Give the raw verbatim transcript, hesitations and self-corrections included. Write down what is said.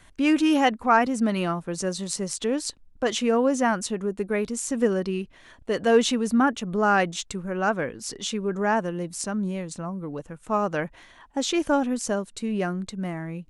Beauty had quite as many offers as her sisters, but she always answered with the greatest civility that though she was much obliged to her lovers, she would rather live some years longer with her father, as she thought herself too young to marry.